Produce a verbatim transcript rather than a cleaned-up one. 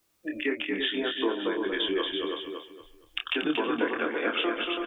και εκεί συνιστώ τα ημερησιών. Και δεν μπορώ να εκταμιεύσω